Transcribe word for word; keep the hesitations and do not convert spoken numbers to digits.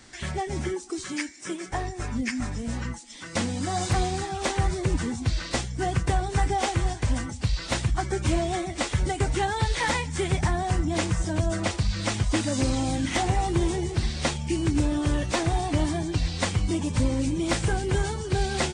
난 듣고 싶지 않은데 내 맘 알아하는 듯 왜 떠나가려 해 어떻게 내가 변할지 알면서 네가 원하는 그녀 알아 내게 보이면서 눈물